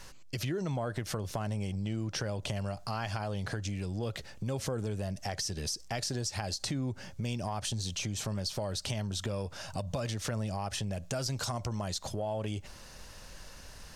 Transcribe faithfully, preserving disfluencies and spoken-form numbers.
If you're in the market for finding a new trail camera, I highly encourage you to look no further than Exodus. Exodus has two main options to choose from as far as cameras go. A budget-friendly option that doesn't compromise quality,